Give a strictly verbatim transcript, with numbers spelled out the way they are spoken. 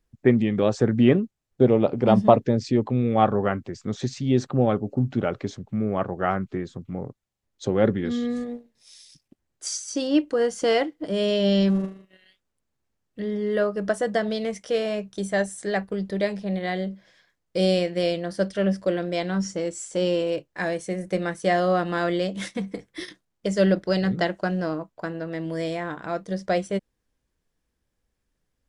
tendiendo a hacer bien, pero la gran Ujú. parte han sido como arrogantes. No sé si es como algo cultural, que son como arrogantes, son como soberbios. Mm, sí, puede ser. Em, lo que pasa también es que quizás la cultura en general eh, de nosotros los colombianos es eh, a veces demasiado amable. Eso lo pude ¿Sí? notar cuando, cuando me mudé a, a otros países.